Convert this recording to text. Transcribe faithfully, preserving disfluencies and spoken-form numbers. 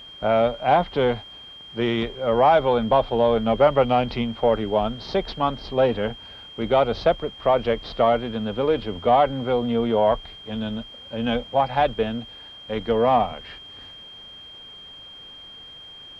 Uh, after the arrival in Buffalo in November nineteen forty-one, six months later, we got a separate project started in the village of Gardenville, New York, in, an, in a, what had been a garage.